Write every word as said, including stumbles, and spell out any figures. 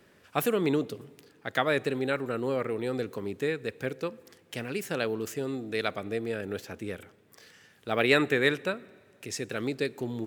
Hace unos minutos acaba de terminar una nueva reunión del comité de expertos que analiza la evolución de la pandemia en nuestra tierra. La variante Delta, que se transmite con